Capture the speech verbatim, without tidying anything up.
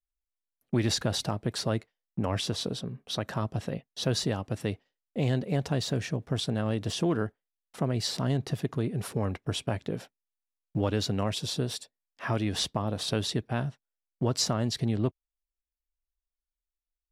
We discuss topics like narcissism, psychopathy, sociopathy, and antisocial personality disorder from a scientifically informed perspective. What is a narcissist? How do you spot a sociopath? What signs can you look